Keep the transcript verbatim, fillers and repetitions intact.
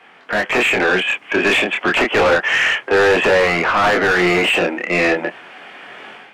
practitioners, physicians in particular, there is a high variation in